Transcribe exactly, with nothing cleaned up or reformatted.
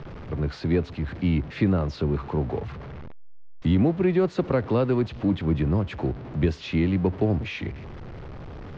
светских и финансовых кругов. Ему придется прокладывать путь в одиночку, без чьей-либо помощи.